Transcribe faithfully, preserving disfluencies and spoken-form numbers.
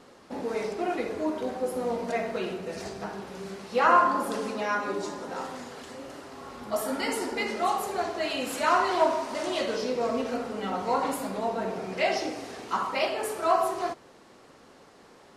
Koji je prvi put upoznalo preko interneta, javno zabrinjavajući podatak. osamdeset pet procenata je izjavilo da nije doživao nikakvu nelagodnost na globalnoj mreži, a petnaest procenata